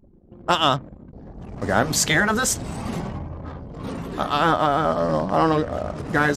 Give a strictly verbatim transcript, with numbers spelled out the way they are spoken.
Uh-uh. Okay, I'm scared of this. Uh, uh, uh, I don't know, uh, guys.